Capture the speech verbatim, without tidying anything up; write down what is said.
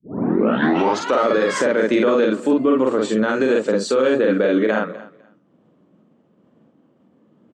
Más tarde se retiró del fútbol profesional de Defensores del Belgrano.